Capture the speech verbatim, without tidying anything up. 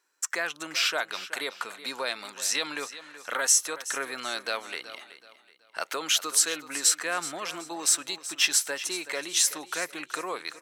С каждым шагом, крепко вбиваемым в землю, растет кровяное давление. О том, что цель близка, можно было судить по частоте и количеству капель крови,